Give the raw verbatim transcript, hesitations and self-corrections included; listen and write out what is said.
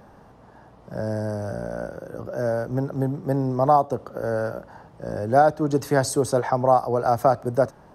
من من من مناطق لا توجد فيها السوسة الحمراء والآفات بالذات